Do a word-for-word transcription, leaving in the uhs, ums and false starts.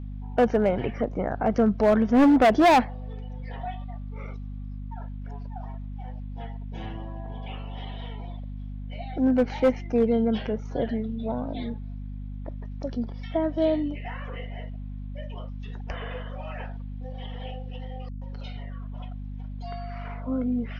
Also mainly because, you know, I don't bother them, but yeah. Number fifty to number thirty-one. thirty-seven. forty-five.